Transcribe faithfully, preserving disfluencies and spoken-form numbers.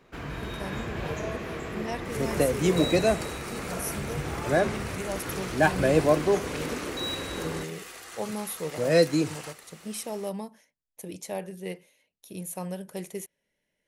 في التقديم وكده تمام. اللحمه اهي برضو. Ondan sonra وادي bakacağım. İnşallah ama tabii içerideki insanların kalitesi